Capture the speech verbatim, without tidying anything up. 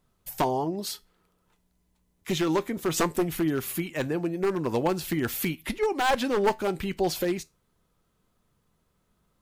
thongs because you're looking for something for your feet, and then when you no no no the ones for your feet. Could you imagine the look on people's face?